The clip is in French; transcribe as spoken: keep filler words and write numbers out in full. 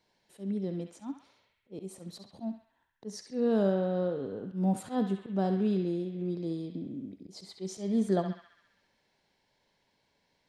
famille de médecins et ça me surprend parce que, heu, mon frère du coup, bah, lui il est lui il est, mmh, il se spécialise là